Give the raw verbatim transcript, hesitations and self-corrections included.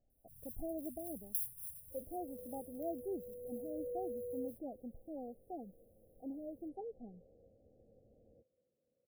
The part of the Bible that tells us about the Lord Jesus and how he saves us from the guilt and power of sin, and how we can thank him.